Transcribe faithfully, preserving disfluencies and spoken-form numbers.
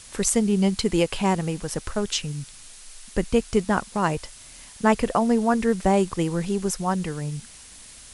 for sending into the academy was approaching, but Dick did not write, and I could only wonder vaguely where he was wandering.